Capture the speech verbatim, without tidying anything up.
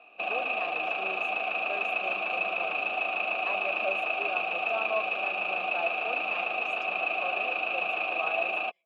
forty-niners news first thing in the morning. I'm your host, Brianna McDonald, and I'm joined by forty-niners team reporter, Lindsay Polaris,